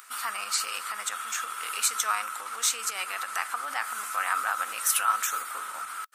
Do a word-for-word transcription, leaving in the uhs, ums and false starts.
এখানে এসে এখানে যখন এসে জয়েন করব সেই জায়গাটা দেখাবো। দেখানোর পরে আমরা আবার নেক্সট রাউন্ড শুরু করব।